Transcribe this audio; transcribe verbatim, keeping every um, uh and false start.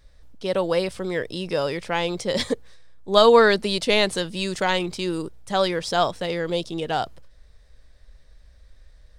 get away from your ego. You're trying to lower the chance of you trying to tell yourself that you're making it up.